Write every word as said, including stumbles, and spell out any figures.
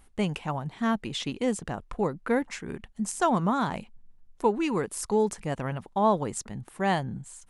think how unhappy she is about poor Gertrude, and so am I, for we were at school together and have always been friends.